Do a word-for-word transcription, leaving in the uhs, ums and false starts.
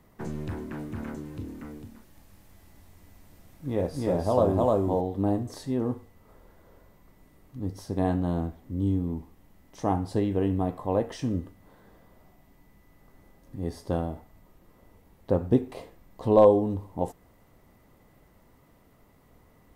Yes, yeah, hello, so hello old ments here. It's again a new transceiver in my collection. It's the, the big clone of